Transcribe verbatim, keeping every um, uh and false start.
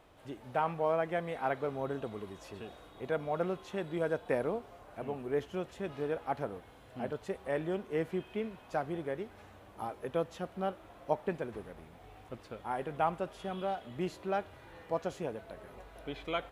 জি, দাম বলার আগে আমি আরেকবার মডেলটা বলে দিচ্ছি। এটার মডেল হচ্ছে দুই হাজার তেরো এবং রেজিস্ট্রি হচ্ছে দুই হাজার আঠারো। আর এটা হচ্ছে এলিয়ন এ ফিফটিন চাবির গাড়ি, আর এটা হচ্ছে আপনার অকটেন চালিত গাড়ি। আচ্ছা, আর এটার দাম চাচ্ছি আমরা বিশ লাখ পঁচাশি হাজার টাকা। বিশ লাখ